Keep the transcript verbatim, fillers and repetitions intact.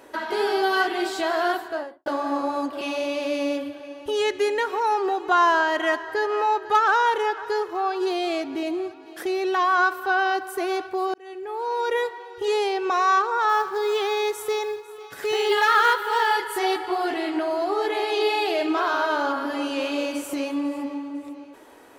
और शफ़क़तों के। ये दिन हो मुबारक मुबारक हो ये दिन, खिलाफत से पुरनूर ये माह ये सिन, खिलाफत से पुरनूर ये माह ये सिन।